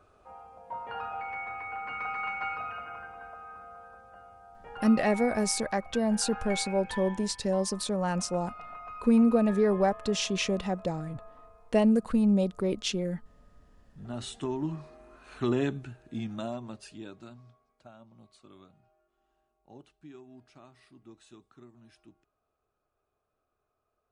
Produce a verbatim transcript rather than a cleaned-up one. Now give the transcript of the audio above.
And ever as Sir Ector and Sir Percival told these tales of Sir Launcelot, Queen Guinevere wept as she should have died. Then the queen made great cheer. Na stolu chleb I mamac jedan, tamno crven. Otpio ovu čašu dok se o krvni štup